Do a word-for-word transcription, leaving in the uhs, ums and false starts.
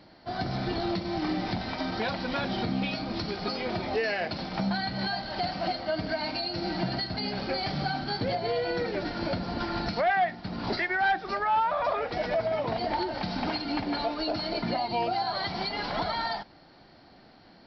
We have to match the keys with the music. Yeah. I'm not dependent on dragging through the business of the day. Wait! Keep your eyes on the road! Without really knowing anything.